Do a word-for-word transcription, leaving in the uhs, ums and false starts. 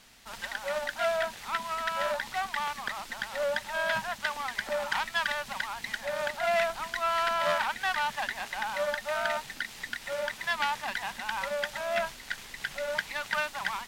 You're